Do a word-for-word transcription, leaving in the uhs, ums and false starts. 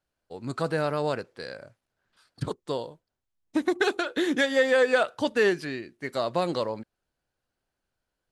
ムカデ現れて、ちょっといやいやいやいや、コテージっていうか、バンガロー